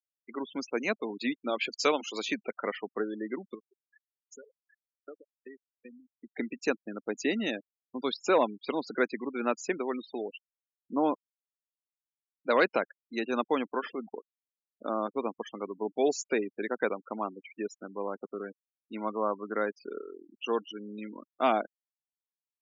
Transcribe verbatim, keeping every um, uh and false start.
игру смысла нету. Удивительно вообще в целом, что защита так хорошо провели игру. Компетентные нападения. Ну, то есть в целом все равно сыграть игру двенадцать семь довольно сложно. Но давай так, я тебе напомню прошлый год. А, кто там в прошлом году был? Ball State, или какая там команда чудесная была, которая не могла обыграть Джорджию. Не... А,